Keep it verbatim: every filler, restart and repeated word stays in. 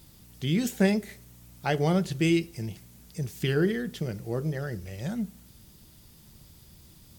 Do you think I wanted to be in, inferior to an ordinary man?